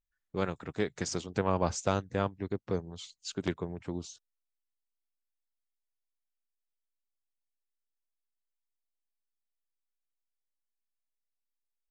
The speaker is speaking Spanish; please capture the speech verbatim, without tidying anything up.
Bueno, creo que, que este es un tema bastante amplio que podemos discutir con mucho gusto.